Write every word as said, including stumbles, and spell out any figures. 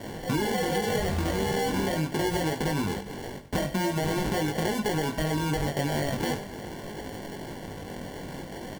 Luego debuta la final en la entrega de premios, casi de manera diferente del paraíso de la canal.